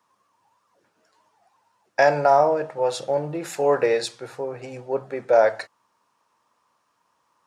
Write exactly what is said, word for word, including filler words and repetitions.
And now it was only four days before he would be back.